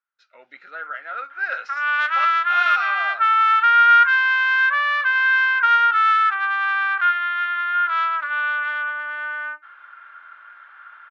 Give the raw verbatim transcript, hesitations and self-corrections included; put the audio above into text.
Oh, because I ran out of this.